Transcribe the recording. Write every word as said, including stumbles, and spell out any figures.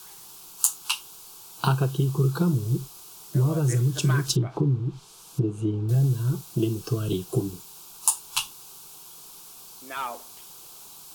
akakiikuru kamwe wabazamu kiro ky'ikumi nizingana n'emitwaro ikumi. Now